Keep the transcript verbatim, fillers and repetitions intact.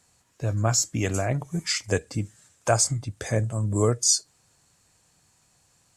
There must be a language that de- doesn't depend on words